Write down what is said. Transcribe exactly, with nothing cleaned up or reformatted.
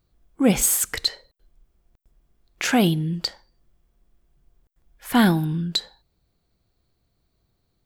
risked, trained, found,